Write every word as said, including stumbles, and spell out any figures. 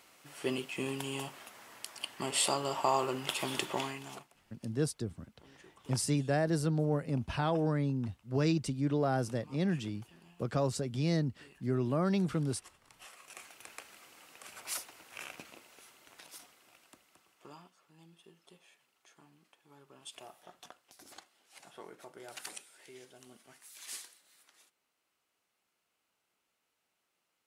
Vinny Junior, Mo Salah, Haaland, Kevin De Bruyne. And this different. And see, that is a more empowering way to utilize that energy because, again, you're learning from this. Black limited edition Trent, available in start pack. That's what we probably have here then, wouldn't we?